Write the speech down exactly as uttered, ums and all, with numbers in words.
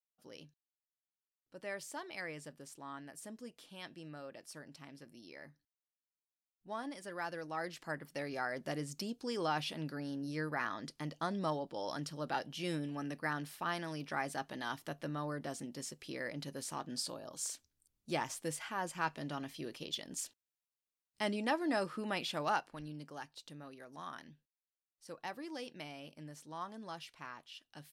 lovely. But there are some areas of this lawn that simply can't be mowed at certain times of the year. One is a rather large part of their yard that is deeply lush and green year-round and unmowable until about June, when the ground finally dries up enough that the mower doesn't disappear into the sodden soils. Yes, this has happened on a few occasions. And you never know who might show up when you neglect to mow your lawn. So every late May, in this long and lush patch, a